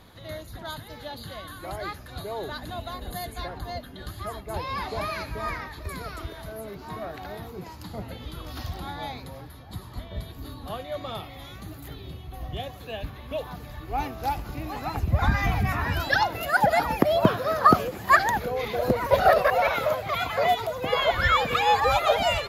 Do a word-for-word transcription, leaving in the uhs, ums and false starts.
Here's drop suggestion. Guys, no. Back, no, back a bit, back a bit. Come on, guys. Back, back. Early start, early start. All right. On your mark. Get set, go. Run, run, run. Run, run, run. No, no, let me see.